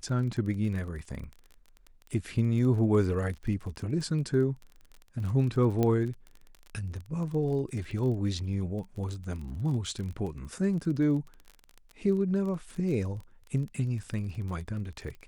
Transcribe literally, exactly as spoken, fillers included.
time to begin everything. If he knew who were the right people to listen to and whom to avoid, and above all, if he always knew what was the most important thing to do, he would never fail in anything he might undertake.